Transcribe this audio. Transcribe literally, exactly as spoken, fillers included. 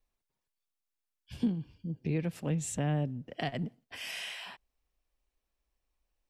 Beautifully said. And